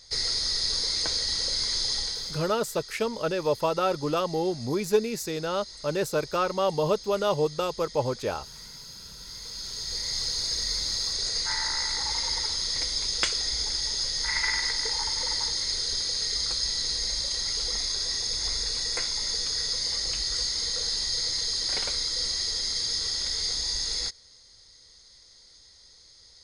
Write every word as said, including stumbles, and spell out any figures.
ઘણા સક્ષમ અને વફાદાર ગુલામો મુઇઝની સેના અને સરકારમાં મહત્ત્વના હોદ્દા પર પહોંચ્યા.